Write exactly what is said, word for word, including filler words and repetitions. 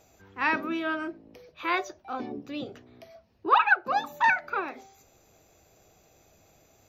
Everyone has a drink. What a good circus!